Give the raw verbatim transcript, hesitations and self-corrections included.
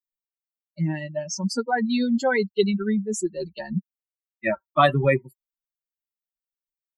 And uh, so I'm so glad you enjoyed getting to revisit it again. Yeah. By the way,